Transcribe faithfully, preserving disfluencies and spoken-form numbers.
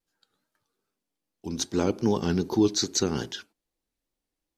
Uns bleibt nur eine kurze Zeit.